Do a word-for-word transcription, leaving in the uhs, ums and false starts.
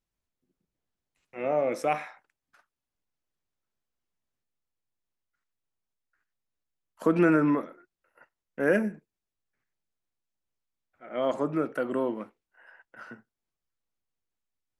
اه صح. خد من الم... ايه. اه خد من التجربة.